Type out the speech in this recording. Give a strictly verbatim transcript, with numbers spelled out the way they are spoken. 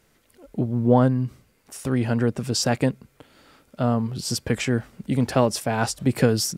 one three hundredth of a second. Um, it's this picture. You can tell it's fast because